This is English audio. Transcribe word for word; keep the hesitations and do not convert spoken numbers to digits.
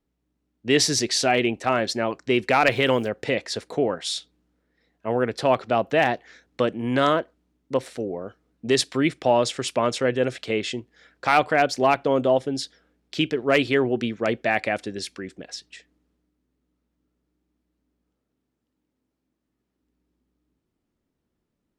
This is exciting times. Now, they've got to hit on their picks, of course. And we're going to talk about that, but not before this brief pause for sponsor identification. Kyle Crabbs, Locked On Dolphins. Keep it right here. We'll be right back after this brief message.